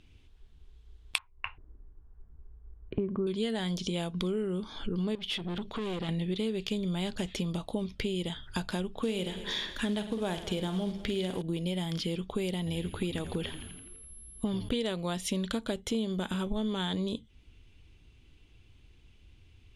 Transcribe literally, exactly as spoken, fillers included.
Eiguru ry'erangi ya bururu ririmu ebicu birikwera nibireebeka enyima y'akatimba k'omupiira akarikwera kandi aku baateeramu omupiira ogwine erangi erikwera n'erikwiragura. Omupiira gwatsindika akatimba ahabw'amaani.